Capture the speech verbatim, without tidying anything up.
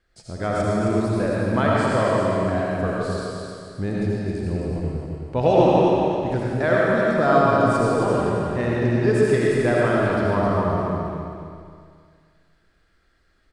I got some news that might start with at first. Mint is no more. But hold on, because every cloud has a silver, and in this case, that might be tomorrow.